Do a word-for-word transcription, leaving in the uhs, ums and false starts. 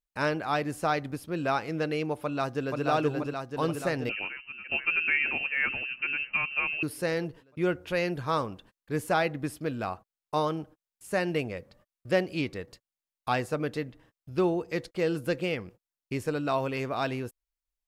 and I recite Bismillah in the name of Allah Jalla Jalaluhu on sending. To send your trained hound, recite Bismillah on sending it, then eat it. I submitted, though it kills the game. He sallallahu alayhi wa